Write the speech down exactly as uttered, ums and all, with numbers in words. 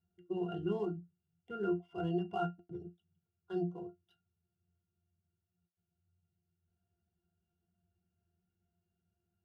go alone to look for an apartment, unquote.